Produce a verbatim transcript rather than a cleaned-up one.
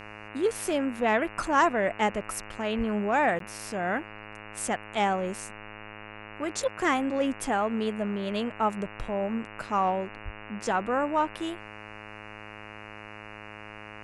You seem very clever at explaining words, sir, said Alice. Would you kindly tell me the meaning of the poem called Jabberwocky?